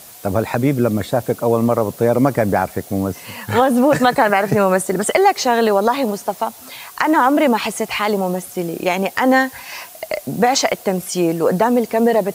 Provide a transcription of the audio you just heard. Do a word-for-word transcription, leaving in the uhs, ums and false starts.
طب هالحبيب لما شافك اول مره بالطياره ما كان بيعرفك ممثل؟ مزبوط، ما كان بيعرفني ممثله. بس اقول لك شغله والله مصطفى، انا عمري ما حسيت حالي ممثله، يعني انا بعشق التمثيل وقدام الكاميرا